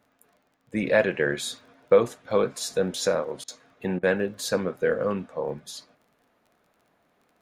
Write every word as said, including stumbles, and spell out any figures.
The editors, both poets themselves, invented some of their own poems.